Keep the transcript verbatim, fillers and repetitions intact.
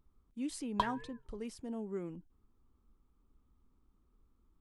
You see Mounted Policeman O'Roon.